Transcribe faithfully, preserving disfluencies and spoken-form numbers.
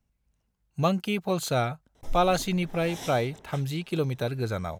Monkey फल्सआ पलाचीनिफ्राय प्राय थामजि kilometre गोजानाव।